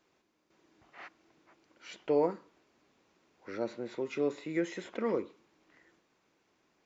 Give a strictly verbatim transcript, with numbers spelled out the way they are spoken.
что ужасное случилось с ее сестрой